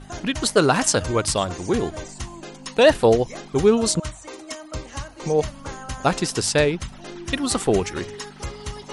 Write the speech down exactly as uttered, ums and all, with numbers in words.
but it was the latter who had signed the will. Therefore, the will was more, that is to say, it was a forgery.